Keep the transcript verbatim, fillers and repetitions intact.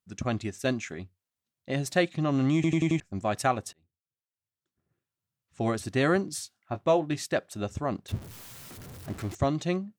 the twentieth century, it has taken on a new youth and vitality. For its adherents have boldly stepped to the front, and confronting